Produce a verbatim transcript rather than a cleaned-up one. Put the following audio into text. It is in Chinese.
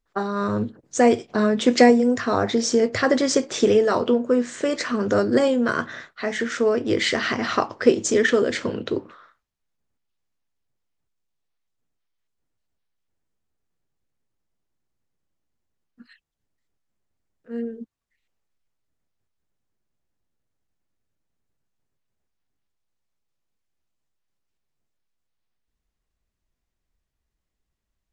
嗯，在嗯去摘樱桃啊这些，他的这些体力劳动会非常的累吗？还是说也是还好可以接受的程度？嗯